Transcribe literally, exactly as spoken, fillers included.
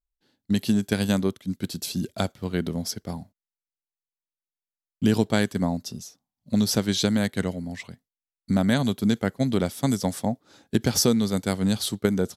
mais qui n'était rien d'autre qu'une petite fille apeurée devant ses parents. Les repas étaient ma hantise. On ne savait jamais à quelle heure on mangerait. Ma mère ne tenait pas compte de la faim des enfants et personne n'ose intervenir sous peine d'être